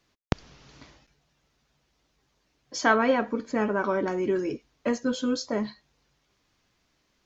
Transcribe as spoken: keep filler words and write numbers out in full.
Sabaia apurtzear dagoela dirudi, ez duzu uste?